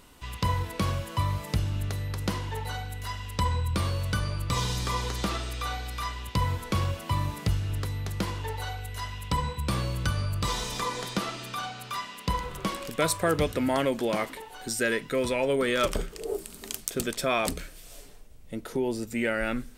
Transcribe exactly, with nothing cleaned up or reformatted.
The best part about the monoblock is that it goes all the way up to the top and cools the V R M.